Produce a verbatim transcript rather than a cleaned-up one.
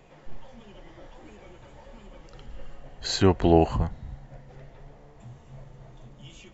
все плохо